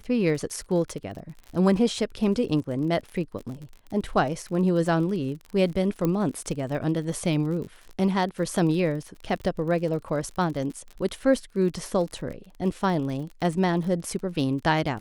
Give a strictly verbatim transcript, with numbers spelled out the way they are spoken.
three years at school together, and when his ship came to England, met frequently, and twice, when he was on leave, we had been for months together under the same roof, and had for some years kept up a regular correspondence, which first grew desultory, and finally, as manhood supervened, died out.